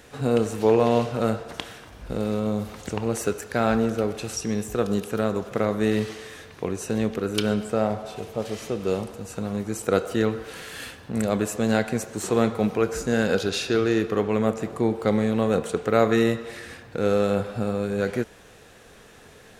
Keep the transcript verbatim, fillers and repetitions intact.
Zvolal tohle setkání za účastí ministra vnitra, dopravy, policejního prezidenta, šéfa Č S D, ten se nám někdy ztratil, aby jsme nějakým způsobem komplexně řešili problematiku kamionové přepravy. Jak je